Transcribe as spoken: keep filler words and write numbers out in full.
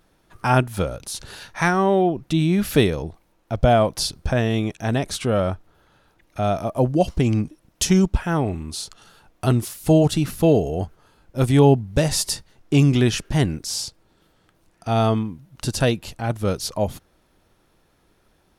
adverts. How do you feel about paying an extra, uh, a whopping two pounds and forty-four of your best English pence um, to take adverts off?